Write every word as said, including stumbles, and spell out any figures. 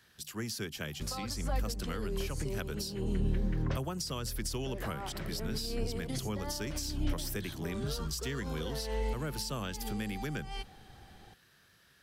Research agencies in customer and shopping habits. A one-size-fits-all approach to business has meant toilet seats, prosthetic limbs and steering wheels are oversized for many women.